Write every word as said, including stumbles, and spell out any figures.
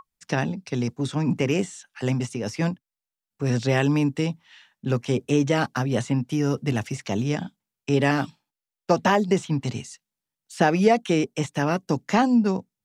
fiscal que le puso interés a la investigación, pues realmente lo que ella había sentido de la fiscalía era total desinterés. Sabía que estaba tocando